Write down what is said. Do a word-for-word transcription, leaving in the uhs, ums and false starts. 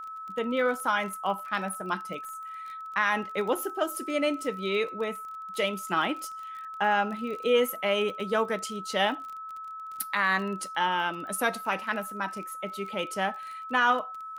the neuroscience of Hana-somatics. And it was supposed to be an interview with James Knight, um, who is a, a yoga teacher and um, a certified Hana-somatics educator. Now,